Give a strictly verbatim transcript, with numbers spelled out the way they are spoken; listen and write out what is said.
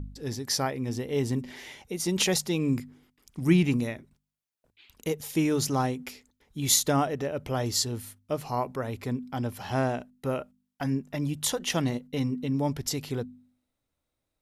as exciting as it is. And it's interesting reading it. It feels like you started at a place of, of heartbreak and, and of hurt, but and, and you touch on it in, in one particular